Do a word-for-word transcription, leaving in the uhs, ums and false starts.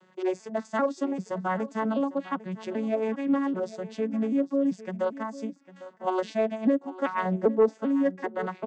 Sida sawsanaysa baaritaan lagu xaqiijinayo eedeymaha loo soo jeedinayo booliiska dalkaasi oo la sheegay inay ku kacaan gabood fuliyo ka dhana